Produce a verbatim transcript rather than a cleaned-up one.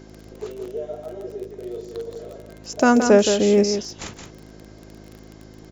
станция шиес